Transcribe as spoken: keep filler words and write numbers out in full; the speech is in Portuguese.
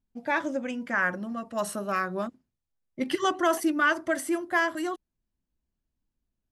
um carro de brincar numa poça d'água, e aquilo aproximado parecia um carro. E ele,